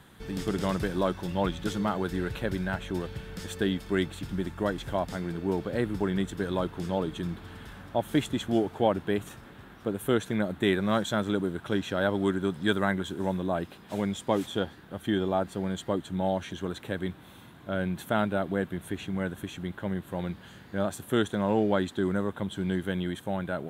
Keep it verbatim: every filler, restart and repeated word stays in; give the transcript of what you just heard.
that you've got to go on a bit of local knowledge. It doesn't matter whether you're a Kevin Nash or a, a Steve Briggs, you can be the greatest carp angler in the world, but everybody needs a bit of local knowledge. And I've fished this water quite a bit, but the first thing that I did, and I know it sounds a little bit of a cliche, I have a word with the other anglers that are on the lake. I went and spoke to a few of the lads, I went and spoke to Marsh as well as Kevin, and found out where they'd been fishing, where the fish had been coming from. And you know, that's the first thing I'll always do whenever I come to a new venue, is find out